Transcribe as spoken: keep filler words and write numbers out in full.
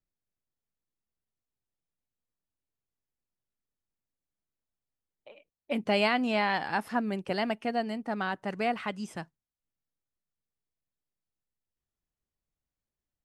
انت يعني افهم من كلامك كده ان انت مع التربية الحديثة.